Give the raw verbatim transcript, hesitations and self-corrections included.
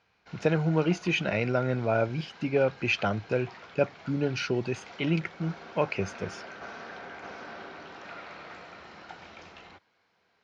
Mit seinen humoristischen Einlagen war er wichtiger Bestandteil der Bühnenshow des Ellington Orchesters.